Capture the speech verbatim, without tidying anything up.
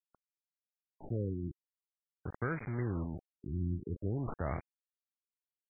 So, the first move is a GameStop.